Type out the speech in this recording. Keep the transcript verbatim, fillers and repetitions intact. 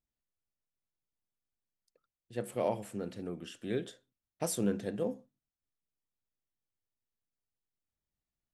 Ich habe früher auch auf dem Nintendo gespielt. Hast du ein Nintendo?